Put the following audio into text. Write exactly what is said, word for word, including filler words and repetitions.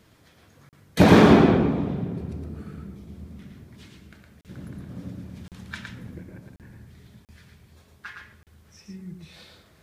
Huge.